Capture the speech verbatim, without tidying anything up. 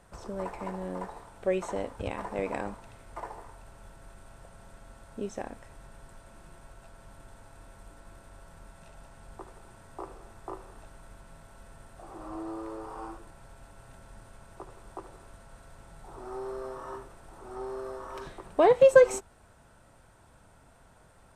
to like kind of brace it. Yeah, there we go. You suck. What if he's like